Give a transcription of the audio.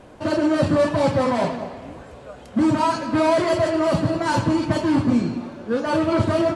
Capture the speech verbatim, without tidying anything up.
Per i nostro popolo, viva gloria per i nostri martiri caduti, la rivoluzione